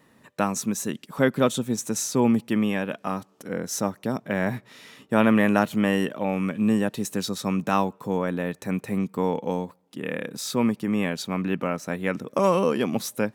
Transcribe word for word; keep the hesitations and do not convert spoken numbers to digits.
dansmusik. Självklart så finns det så mycket mer att eh, söka. Eh, jag har nämligen lärt mig om nya artister såsom Dauko eller Tentenko och eh, så mycket mer, så man blir bara så här helt, åh, jag måste